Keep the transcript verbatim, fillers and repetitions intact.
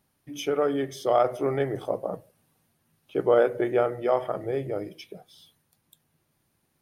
چرا یک ساعت رو نمیخوابم که باید بگم یا همه یا هیچ کس.